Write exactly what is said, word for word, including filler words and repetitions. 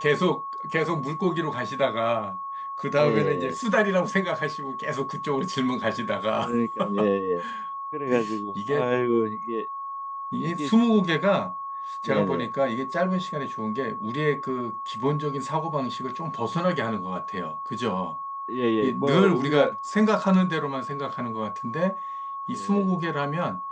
계속, 계속 물고기로 가시다가, 그 다음에는 이제 예, 수달이라고 생각하시고 계속 그쪽으로 질문 가시다가, 그러니까 예, 예. 그래가지고 이게, 아이고 이게 이게 이게 스무고개가 제가 네네. 보니까 이게 짧은 시간에 좋은 게 우리의 그 기본적인 사고방식을 좀 벗어나게 하는 것 같아요. 그죠? 예, 예. 이 뭐 늘 우리가 우리가 생각하는 대로만 생각하는 것 같은데, 이 예. 스무고개라면